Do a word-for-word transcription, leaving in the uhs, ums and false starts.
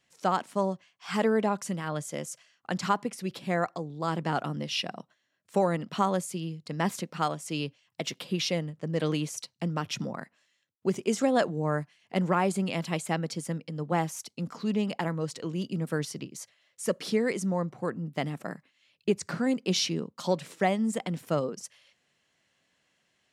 thoughtful, heterodox analysis on topics we care a lot about on this show: foreign policy, domestic policy, education, the Middle East, and much more. With Israel at war and rising anti-Semitism in the West, including at our most elite universities, Sapir is more important than ever. Its current issue, called Friends and Foes,